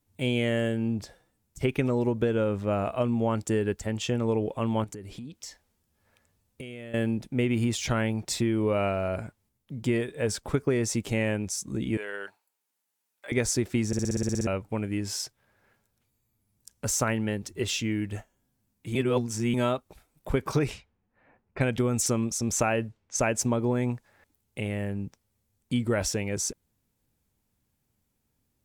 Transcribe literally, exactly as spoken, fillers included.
and taken a little bit of uh, unwanted attention, a little unwanted heat. And maybe he's trying to uh, get as quickly as he can, either, I guess if he's uh, one of these assignment issued, he was zing up quickly, kind of doing some some side side smuggling and egressing as